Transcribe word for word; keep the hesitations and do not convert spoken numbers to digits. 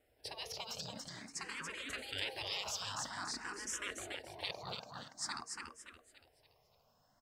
So let's continue. So now we need to find the highest value on this network. So, so, so.